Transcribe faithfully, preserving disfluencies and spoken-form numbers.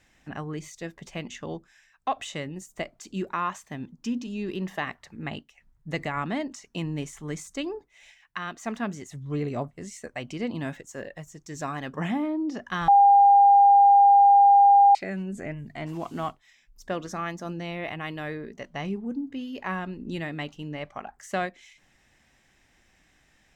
a list of potential options that you ask them, did you in fact make the garment in this listing? Um, sometimes it's really obvious that they didn't, you know, if it's a it's a designer brand, um, and, and whatnot, spell designs on there, and I know that they wouldn't be, um, you know, making their products. So